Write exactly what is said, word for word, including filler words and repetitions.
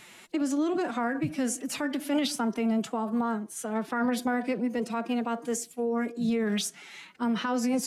It was a little bit hard because it's hard to finish something in twelve months. Our farmers market, we've been talking about this for years. Um, housing